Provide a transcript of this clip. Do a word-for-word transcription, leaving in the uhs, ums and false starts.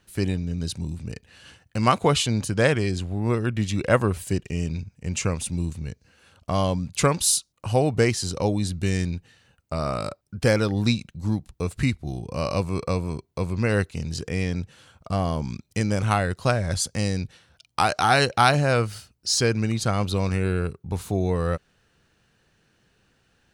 fit in in this movement. And my question to that is, where did you ever fit in in Trump's movement? Um, Trump's whole base has always been uh, that elite group of people, uh, of of of Americans, and um, in that higher class. And I, I I have said many times on here before,